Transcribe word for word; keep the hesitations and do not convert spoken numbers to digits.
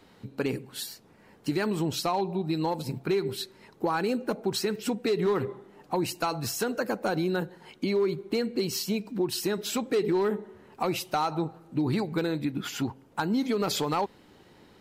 empregos. Tivemos um saldo de novos empregos quarenta por cento superior ao estado de Santa Catarina e oitenta e cinco por cento superior ao estado do Rio Grande do Sul. A nível nacional,